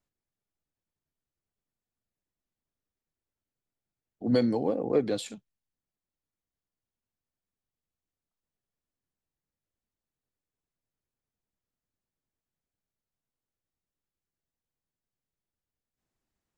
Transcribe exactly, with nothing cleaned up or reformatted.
Ou même, ouais, ouais, bien sûr.